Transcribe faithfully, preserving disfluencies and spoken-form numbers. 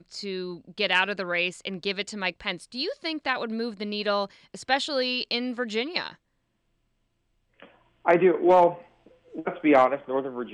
to get out of the race and give it to Mike Pence. Do you think that would move the needle, especially in Virginia? I do. Well, let's be honest, Northern Virginia